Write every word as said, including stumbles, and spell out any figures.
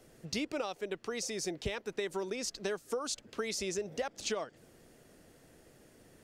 Deep enough into preseason camp that they've released their first preseason depth chart.